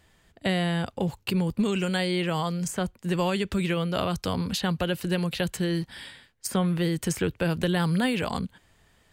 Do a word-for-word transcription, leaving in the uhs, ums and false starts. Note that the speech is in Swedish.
eh, och mot mullorna i Iran. Så att det var ju på grund av att de kämpade för demokrati som vi till slut behövde lämna Iran.